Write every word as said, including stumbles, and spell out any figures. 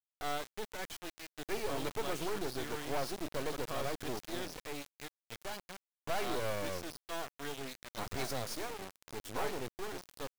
Uh, this actually needs to be on the podcast de, de croiser des collègues de travail trop tôt. Travail euh, en présentiel, il y a du monde avec toi.